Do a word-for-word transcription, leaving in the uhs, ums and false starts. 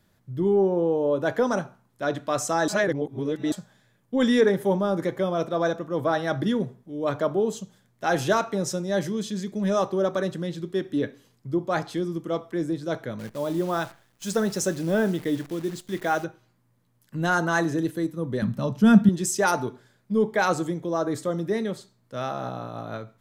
do, da Câmara, tá? De passar o Lira informando que a Câmara trabalha para aprovar em abril o arcabouço, tá? Já pensando em ajustes e com um relator aparentemente do P P, do partido do próprio presidente da Câmara. Então ali uma, justamente essa dinâmica de poder explicada na análise ali feita no B E M. Tá? O Trump indiciado no caso vinculado a Stormy Daniels, tá?